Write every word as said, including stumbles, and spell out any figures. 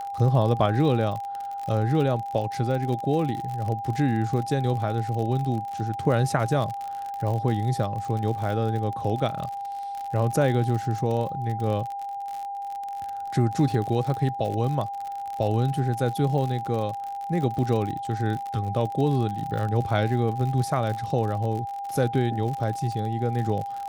很好的把热量呃热量保持在这个锅里，然后不至于说煎牛排的时候温度就是突然下降，然后会影响说牛排的那个口感啊。然后再一个就是说那个这个铸铁锅它可以保温嘛，保温就是在最后那个那个步骤里，就是等到锅子里边牛排这个温度下来之后，然后再对牛排进行一个那种